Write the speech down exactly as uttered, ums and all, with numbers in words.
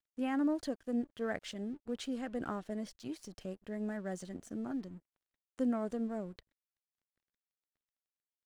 The animal took the direction which he had been oftenest used to take during my residence in London, the northern road.